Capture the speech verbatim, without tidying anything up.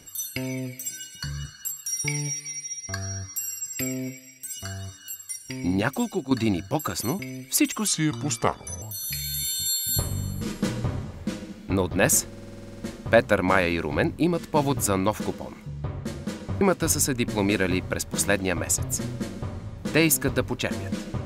Няколко години по-късно всичко си е постанало. Но днес Петър, Мая и Румен имат повод за нов купон. Тримата са се дипломирали през последния месец. Те искат да почерпят.